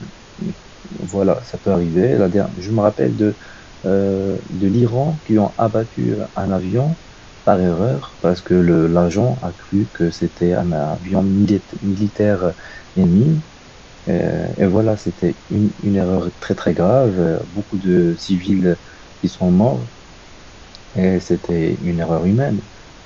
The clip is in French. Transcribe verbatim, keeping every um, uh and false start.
voilà, ça peut arriver. La dernière, je me rappelle de, euh, de l'Iran qui ont abattu un avion par erreur parce que le- l'agent a cru que c'était un avion mili- militaire ennemi. Euh, et voilà, c'était une, une erreur très très grave. euh, Beaucoup de civils qui sont morts et c'était une erreur humaine.